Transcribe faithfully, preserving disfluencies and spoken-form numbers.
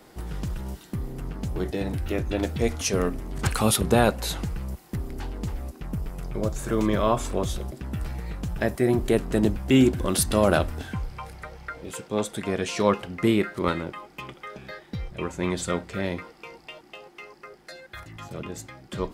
We didn't get any picture because of that. What threw me off was I didn't get any beep on startup. You're supposed to get a short beep when it, everything is okay. So this took